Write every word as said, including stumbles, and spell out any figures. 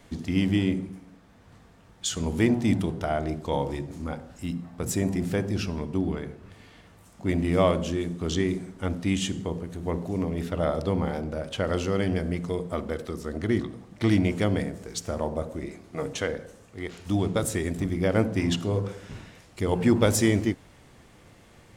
Sono venti i totali Covid, ma i pazienti infetti sono due. Quindi oggi, così anticipo perché qualcuno mi farà la domanda, c'ha ragione il mio amico Alberto Zangrillo. Clinicamente sta roba qui non c'è, perché due pazienti vi garantisco che ho più pazienti